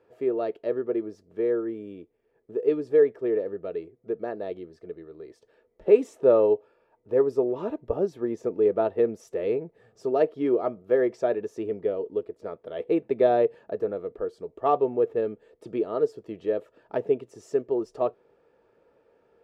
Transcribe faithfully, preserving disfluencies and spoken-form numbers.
I feel like everybody was very, it was very clear to everybody that Matt Nagy was going to be released. Pace, though, there was a lot of buzz recently about him staying. So like you, I'm very excited to see him go. Look, it's not that I hate the guy. I don't have a personal problem with him. To be honest with you, Jeff, I think it's as simple as talk.